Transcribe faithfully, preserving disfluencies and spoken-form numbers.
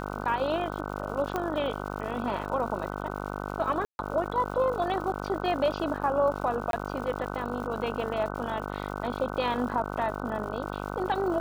গায়ের লোশন, হ্যাঁ ওরকম একটা। তো আমার ওইটাতে মনে হচ্ছে যে বেশি ভালো ফল পাচ্ছি, যেটাতে আমি রোদে গেলে এখন আর সেই ট্যান ভাবটা এখন আর নেই। কিন্তু আমি